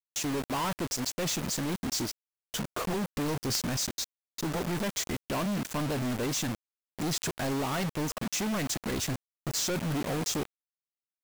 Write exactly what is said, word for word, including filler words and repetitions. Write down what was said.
with markets and specialists and agencies to co-build this message. So what we've actually done in front-end innovation is to align both consumer integration, but certainly also